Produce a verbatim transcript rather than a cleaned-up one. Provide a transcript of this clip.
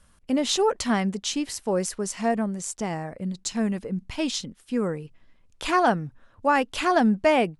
In a short time the chief's voice was heard on the stair in a tone of impatient fury. "Callum! Why, Callum Beg,